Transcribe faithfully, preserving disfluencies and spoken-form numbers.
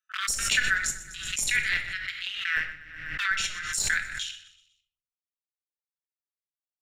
also traverses the eastern end of the Neaad Marsh on the stretch.